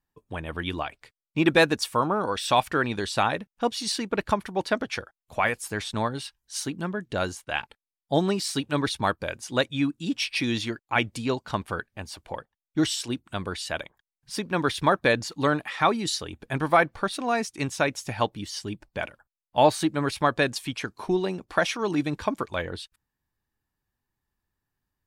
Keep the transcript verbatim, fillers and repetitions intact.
whenever you like. Need a bed that's firmer or softer on either side? Helps you sleep at a comfortable temperature. Quiets their snores? Sleep Number does that. Only Sleep Number smart beds let you each choose your ideal comfort and support, your Sleep Number setting. Sleep Number smart beds learn how you sleep and provide personalized insights to help you sleep better. All Sleep Number smart beds feature cooling, pressure-relieving comfort layers